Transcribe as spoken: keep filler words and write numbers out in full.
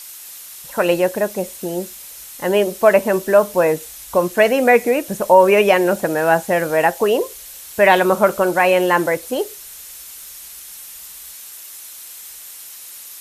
Híjole, yo creo que sí. A mí, por ejemplo, pues con Freddie Mercury, pues obvio ya no se me va a hacer ver a Queen, pero a lo mejor con Ryan Lambert sí.